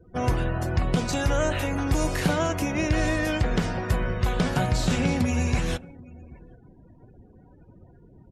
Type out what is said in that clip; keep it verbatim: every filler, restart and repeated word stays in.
언제나 행복하길. 아침이